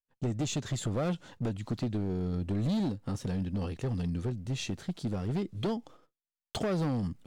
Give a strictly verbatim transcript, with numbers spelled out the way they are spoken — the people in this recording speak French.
Les déchetteries sauvages, bah, du côté de, de Lille, hein, c'est la une de Noir-Éclair, on a une nouvelle déchetterie qui va arriver dans trois ans.